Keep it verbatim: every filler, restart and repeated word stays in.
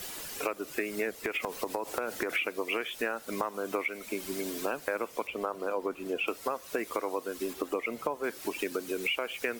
Tradycyjnie pierwszą sobotę, pierwszego września, mamy dożynki gminne. Rozpoczynamy o godzinie szesnastej, korowodem wieńców dożynkowych, później będzie msza święta.